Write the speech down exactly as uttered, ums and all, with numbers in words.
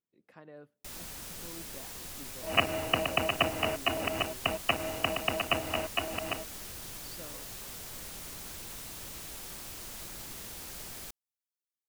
kind of so